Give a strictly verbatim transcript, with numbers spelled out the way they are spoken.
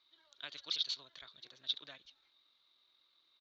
А ты в курсе, что слово трахнуть это значит ударить?